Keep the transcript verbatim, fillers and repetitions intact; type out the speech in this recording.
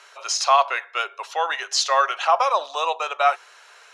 this topic, but before we get started, how about a little bit about